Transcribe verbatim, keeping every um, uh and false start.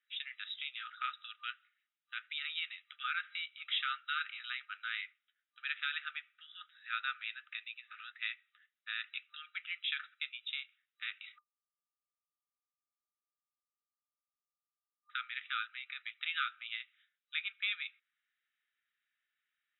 Industry ने और ख़ासतौर पर पी आई ए ने दोबारा से एक शानदार एयरलाइन बनना है, तो मेरा ख्याल है हमें बहुत ज़्यादा मेहनत करने की ज़रूरत है एक कॉम्पिटेंट शख्स के नीचे। इसका मेरे ख्याल में एक बेहतरीन आदमी है, लेकिन फिर भी